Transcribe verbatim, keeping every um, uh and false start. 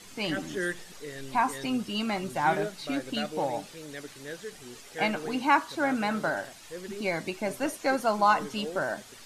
things, in, casting in demons out of two people. And we have to remember here, because this goes a lot deeper